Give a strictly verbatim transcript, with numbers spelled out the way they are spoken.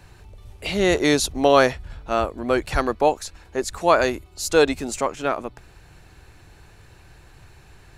Here is my uh, remote camera box. It's quite a sturdy construction out of a